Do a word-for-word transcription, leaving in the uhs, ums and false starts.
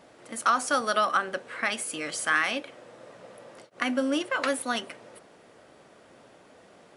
It's also a little on the pricier side. I believe it was like